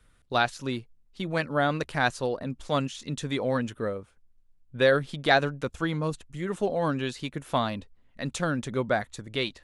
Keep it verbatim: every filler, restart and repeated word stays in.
Lastly, he went round the castle and plunged into the orange grove. There he gathered the three most beautiful oranges he could find, and turned to go back to the gate.